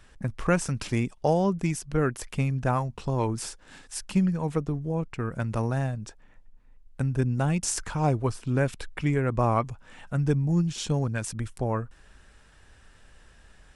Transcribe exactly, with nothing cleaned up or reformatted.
And presently all these birds came down close, skimming over the water and the land. And the night sky was left clear above, and the moon shone as before.